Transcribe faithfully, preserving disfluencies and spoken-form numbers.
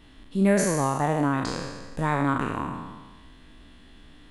He knows the law better than I do, but I will not be long.